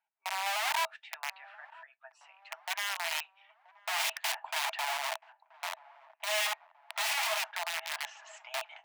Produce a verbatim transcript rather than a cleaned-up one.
move to a different frequency, to literally make that quantum leap. And then you have to learn how to sustain it.